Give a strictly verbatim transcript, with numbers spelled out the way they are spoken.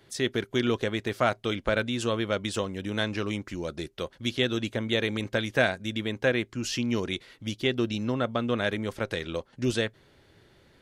Se per quello che avete fatto il paradiso aveva bisogno di un angelo in più, ha detto. Vi chiedo di cambiare mentalità, di diventare più signori. Vi chiedo di non abbandonare mio fratello. Giuseppe